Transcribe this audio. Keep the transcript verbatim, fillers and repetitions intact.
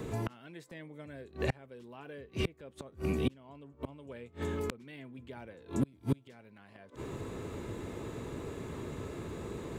I understand we're gonna have a lot of hiccups, on, you know, on the on the way, but man, we gotta we, we gotta not have.